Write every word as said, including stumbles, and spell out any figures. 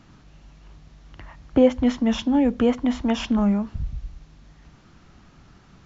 песню смешную песню смешную